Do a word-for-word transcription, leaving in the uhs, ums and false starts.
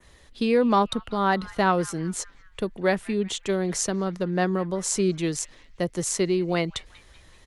Here multiplied thousands took refuge during some of the memorable sieges that the city went